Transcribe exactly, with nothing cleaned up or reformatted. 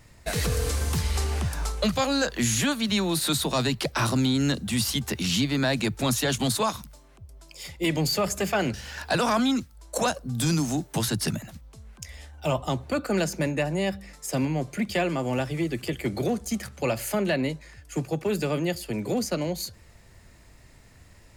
On parle jeux vidéo ce soir avec Armin du site j v mag point c h. Bonsoir. Et bonsoir Stéphane. Alors Armin, quoi de nouveau pour cette semaine ? Alors un peu comme la semaine dernière, c'est un moment plus calme avant l'arrivée de quelques gros titres pour la fin de l'année. Je vous propose de revenir sur une grosse annonce